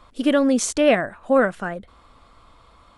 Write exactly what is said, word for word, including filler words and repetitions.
He could only stare, horrified.